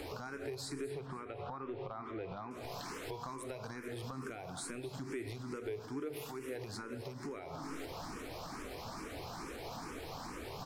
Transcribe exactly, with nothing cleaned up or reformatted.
O cara ter sido efetuado fora do prazo legal por causa da greve dos bancários, sendo que o pedido da abertura foi realizado em tempo hábil.